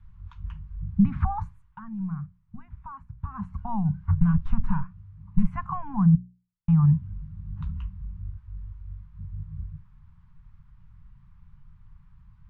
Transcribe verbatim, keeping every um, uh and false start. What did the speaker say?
The first animal wey fast pass all na cheetah. The second one lion.